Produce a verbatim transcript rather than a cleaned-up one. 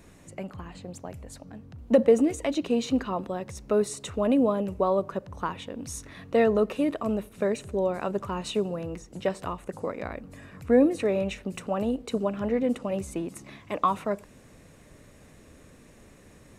and classrooms like this one. The Business Education Complex boasts twenty-one well-equipped classrooms. They are located on the first floor of the classroom wings just off the courtyard. Rooms range from twenty to one hundred twenty seats and offer a